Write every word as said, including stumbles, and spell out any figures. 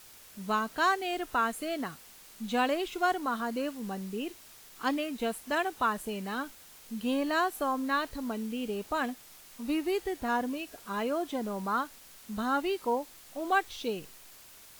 વાંકાનેર પાસેના જળેશ્વર મહાદેવ મંદિર અને જસદણ પાસેના ઘેલા સોમનાથ મંદિરે પણ વિવિધ ધાર્મિક આયોજનોમાં ભાવિકો ઉમટશે.